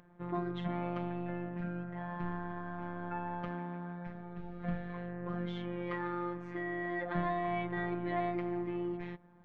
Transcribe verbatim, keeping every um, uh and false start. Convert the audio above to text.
风吹雨打，我需要慈爱的原地。